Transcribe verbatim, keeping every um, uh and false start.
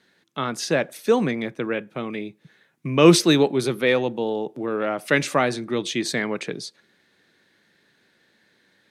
on set filming at the Red Pony, mostly what was available were uh, French fries and grilled cheese sandwiches.